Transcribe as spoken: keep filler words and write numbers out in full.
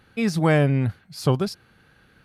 is when, so this